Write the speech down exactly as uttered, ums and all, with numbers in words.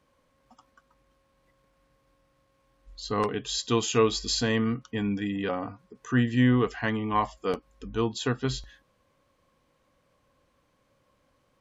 So it still shows the same in the, uh, the preview of hanging off the, the build surface.